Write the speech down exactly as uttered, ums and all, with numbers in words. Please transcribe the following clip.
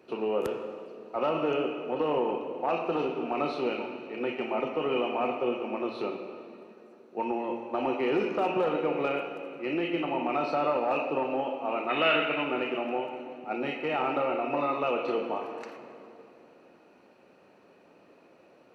சொல்லுவார். அதாவது முதல் வாழ்த்துறதுக்கு மனசு வேணும், இன்னைக்கும் அடுத்தவர்களை மாற்றுறதுக்கு மனசு வேணும். ஒன்று நமக்கு எதிர்த்தாப்புல இருக்கவங்கள என்னைக்கு நம்ம மனசார வாழ்த்துறோமோ, அவன் நல்லா இருக்கணும்னு நினைக்கிறோமோ, அன்னைக்கே ஆண்டவன் நம்மளை நல்லா வச்சிருப்பான்.